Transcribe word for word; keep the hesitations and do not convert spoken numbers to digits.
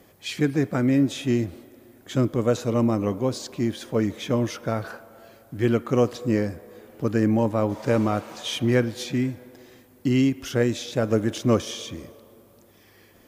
Świętej pamięci ksiądz profesor Roman Rogowski w swoich książkach wielokrotnie podejmował temat śmierci i przejścia do wieczności.